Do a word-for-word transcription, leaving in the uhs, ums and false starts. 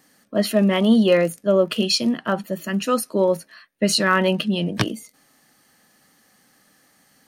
was for many years the location of the central schools for surrounding communities.